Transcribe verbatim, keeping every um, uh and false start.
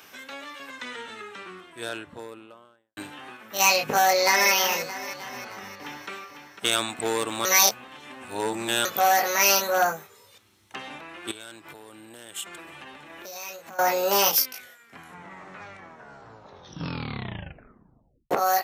L for lion. L for lion. M for my. M for mango. N for nest. N for nest. For